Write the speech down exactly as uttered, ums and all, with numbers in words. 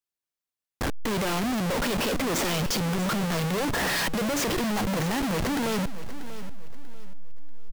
Từ đó Màn Mẫu khẽ khẽ thở dài, trầm ngâm không nói nữa. Đôi mắt giật im lặng một lát mới thốt lên.